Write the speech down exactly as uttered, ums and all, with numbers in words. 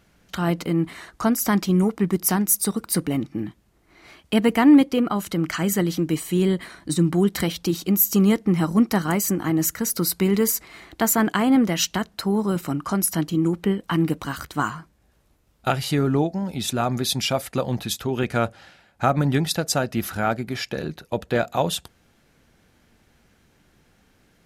Streit in Konstantinopel-Byzanz zurückzublenden. Er begann mit dem auf dem kaiserlichen Befehl symbolträchtig inszenierten Herunterreißen eines Christusbildes, das an einem der Stadttore von Konstantinopel angebracht war. Archäologen, Islamwissenschaftler und Historiker haben in jüngster Zeit die Frage gestellt, ob der Ausbruch